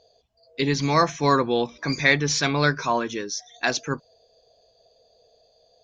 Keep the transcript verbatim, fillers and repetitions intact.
It is more affordable compared to similar colleges, as per